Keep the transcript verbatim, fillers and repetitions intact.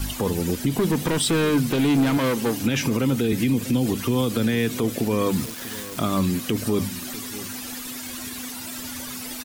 Първо. Никой въпрос е дали няма в днешно време да е един от многото, да не е толкова, а, толкова